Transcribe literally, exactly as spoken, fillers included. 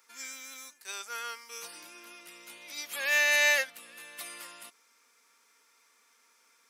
blue, 'cause I'm believing.